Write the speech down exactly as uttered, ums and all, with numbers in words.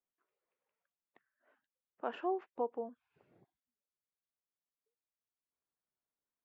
Пошел в попу.